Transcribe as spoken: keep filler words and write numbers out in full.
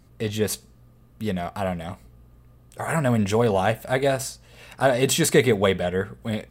it just, you know, I don't know. Or I don't know, enjoy life, I guess. I, it's just going to get way better.